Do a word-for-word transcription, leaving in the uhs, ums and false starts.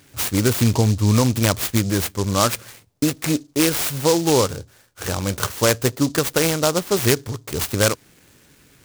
percebido, assim como tu não me tinha percebido desses pormenores, e que esse valor realmente reflete aquilo que eles têm andado a fazer, porque eles tiveram